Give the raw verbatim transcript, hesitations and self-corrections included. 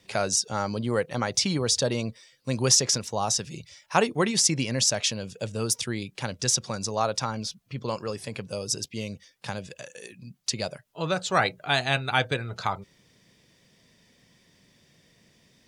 because um, when you were at M I T, you were studying linguistics and philosophy. How do you, where do you see the intersection of, of those three kind of disciplines? A lot of times people don't really think of those as being kind of uh, together. Oh, that's right. I, and I've been in a cognitive